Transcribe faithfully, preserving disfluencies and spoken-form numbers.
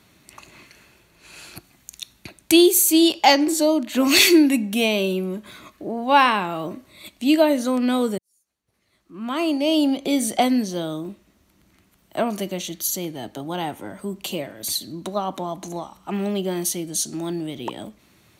D C Enzo joined the game. Wow. If you guys don't know this, my name is Enzo. I don't think I should say that, but whatever. Who cares? Blah, blah, blah. I'm only gonna say this in one video.